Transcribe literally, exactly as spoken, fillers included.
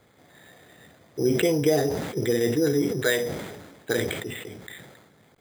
we can get gradually by practicing.